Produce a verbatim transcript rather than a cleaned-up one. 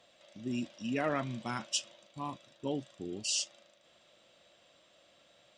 The Yarrambat Park Golf Course